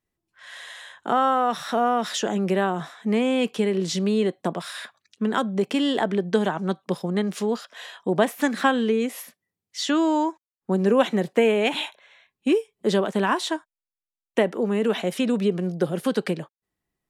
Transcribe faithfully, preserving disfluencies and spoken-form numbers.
آخ آخ شو أنقراه. ناكر الجميل الطبخ، منقضي كل قبل الظهر عم نطبخ وننفخ، وبس نخلص شو ونروح نرتاح هي إجا وقت العشاء. طيب قومي روحي في لوبيا من الظهر فوتو كيلو.